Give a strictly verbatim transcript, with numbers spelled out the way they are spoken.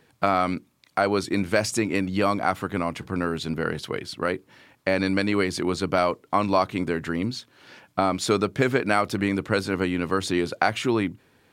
um, I was investing in young African entrepreneurs in various ways, right? And in many ways, it was about unlocking their dreams. Um, so the pivot now to being the president of a university is actually